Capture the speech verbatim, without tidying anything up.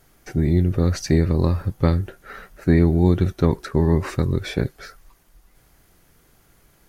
to the University of Allahabad for the award of doctoral fellowships.